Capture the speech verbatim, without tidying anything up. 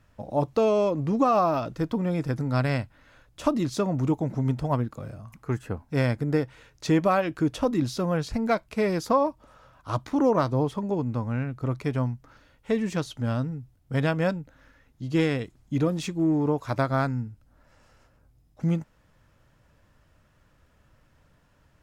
어떤 누가 대통령이 되든 간에 첫 일성은 무조건 국민 통합일 거예요. 그렇죠. 예, 근데 제발 그 첫 일성을 생각해서 앞으로라도 선거운동을 그렇게 좀 해 주셨으면, 왜냐하면 이게 이런 식으로 가다간 국민